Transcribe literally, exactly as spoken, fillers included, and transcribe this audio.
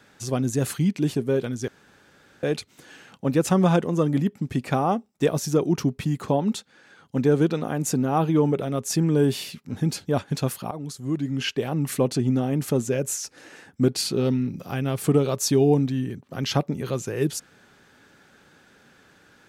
Es war eine sehr friedliche Welt, eine sehr Welt. Und jetzt haben wir halt unseren geliebten Picard, der aus dieser Utopie kommt und der wird in ein Szenario mit einer ziemlich hint- ja, hinterfragungswürdigen Sternenflotte hineinversetzt, mit ähm, einer Föderation, die ein Schatten ihrer selbst